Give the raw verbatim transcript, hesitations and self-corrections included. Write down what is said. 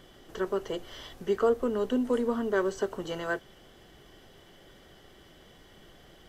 যাত্রাপথে বিকল্প নতুন পরিবহন ব্যবস্থা খুঁজে নেওয়ার